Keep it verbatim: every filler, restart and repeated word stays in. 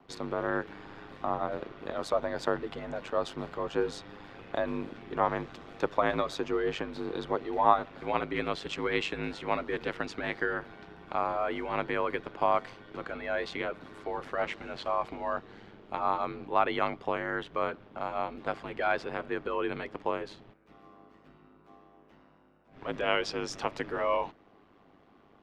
system better. Uh, you know, so I think I started to gain that trust from the coaches. And, you know, I mean, to play in those situations is, is what you want. You want to be in those situations. You want to be a difference maker. Uh, you want to be able to get the puck. Look on the ice, you got four freshmen, a sophomore, um, a lot of young players, but um, definitely guys that have the ability to make the plays. My dad always says it's tough to grow.